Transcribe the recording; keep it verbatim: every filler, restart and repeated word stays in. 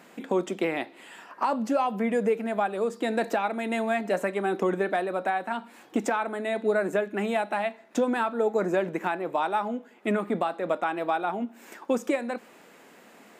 हो चुके हैं। अब जो आप वीडियो देखने वाले हो उसके अंदर चार महीने हुए हैं, जैसा कि मैंने थोड़ी देर पहले बताया था कि चार महीने में पूरा रिजल्ट नहीं आता है। जो मैं आप लोगों को रिजल्ट दिखाने वाला हूं, इन्हों की बातें बताने वाला हूं, उसके अंदर